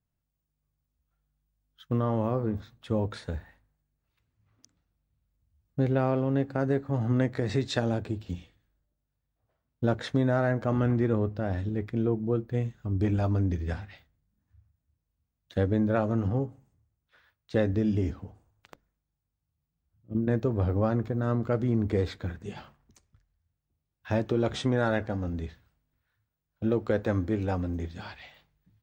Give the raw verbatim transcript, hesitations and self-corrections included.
सुना हुआ जोक्स है। मेला वालों ने कहा देखो हमने कैसी चालाकी की, लक्ष्मी नारायण का मंदिर होता है लेकिन लोग बोलते हैं हम बिरला मंदिर जा रहे हैं। चाहे वृंदावन हो चाहे दिल्ली हो, हमने तो भगवान के नाम का भी इनकेश कर दिया। है तो लक्ष्मी नारायण का मंदिर, लोग कहते हैं हम बिरला मंदिर जा रहे हैं।